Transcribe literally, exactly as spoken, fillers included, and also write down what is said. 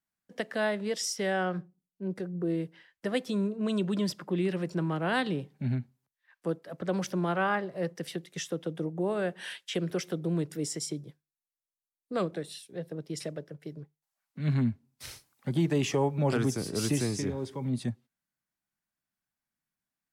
Такая версия, м, как бы, давайте н- мы не будем спекулировать на морали, Мгм. вот, а потому что мораль это все-таки что-то другое, чем то, что думают твои соседи. Ну, то есть это вот если об этом фильме. Мгм. Какие-то еще, может быть, Рецен- се- рецензии. сериалы вспомните?